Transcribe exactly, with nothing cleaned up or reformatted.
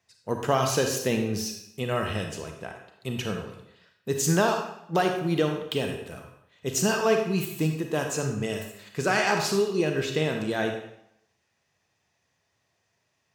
or process things in our heads like that, internally. It's not like we don't get it, though. It's not like we think that that's a myth, because I absolutely understand the idea.